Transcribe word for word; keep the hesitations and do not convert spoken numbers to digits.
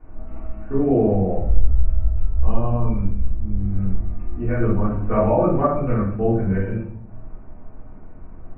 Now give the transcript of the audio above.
Cool. Um, mm, he has a bunch of stuff. All his weapons are in full condition.